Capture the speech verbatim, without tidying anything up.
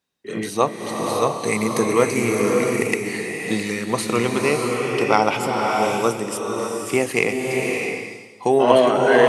بالضبط، بالضبط. يعني أنت دلوقتي الماستر أولمبيا ديّة بتبقى على حسب وزن جسمك، فيها فئات. هو آه، المفروض